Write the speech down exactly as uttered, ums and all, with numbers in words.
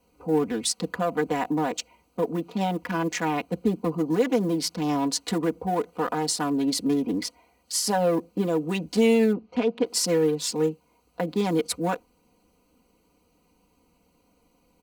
porters to cover that much, but we can contract the people who live in these towns to report for us on these meetings. So, you know, we do take it seriously. Again, it's what